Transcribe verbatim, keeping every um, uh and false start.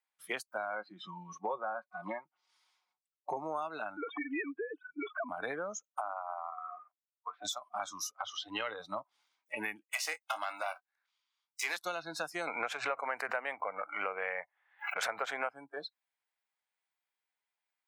fiestas y sus bodas también, ¿cómo hablan los sirvientes, los camareros, a, pues eso, a sus, a sus señores, ¿no? En el, ese amandar. Tienes toda la sensación, no sé si lo comenté también con lo de los santos inocentes,